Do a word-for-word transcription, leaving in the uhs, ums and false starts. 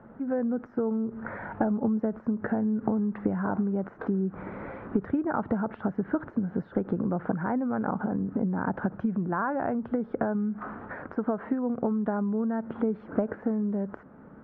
Nutzung ähm, umsetzen können, und wir haben jetzt die Vitrine auf der Hauptstraße vierzehn, das ist schräg gegenüber von Heinemann, auch in, in einer attraktiven Lage eigentlich, ähm, zur Verfügung, um da monatlich wechselnde